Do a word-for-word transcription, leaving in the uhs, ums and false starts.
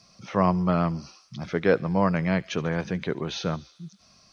from, um, I forget the morning actually, I think it was um,